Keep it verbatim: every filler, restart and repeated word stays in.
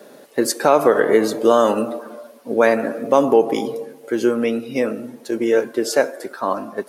His cover is blown when Bumblebee, presuming him to be a Decepticon,